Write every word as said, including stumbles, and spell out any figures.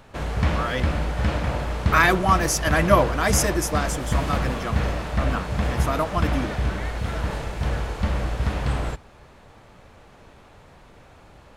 All right? I want to, and I know, and I said this last week, so I'm not going to jump in. I'm not. And so I don't want to do that.